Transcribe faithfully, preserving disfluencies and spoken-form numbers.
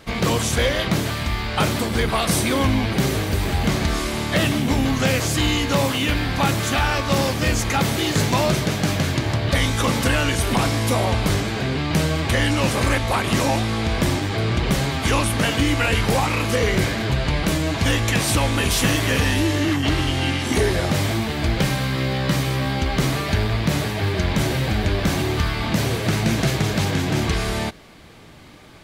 No sé, harto de evasión, enmudecido y empachado de escapismos, encontré al espanto que nos reparió. Dios me libre y guarde de que eso me llegue. Yeah.